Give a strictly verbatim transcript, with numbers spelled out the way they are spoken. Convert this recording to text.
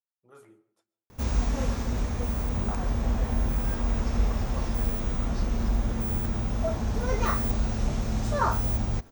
نزلت.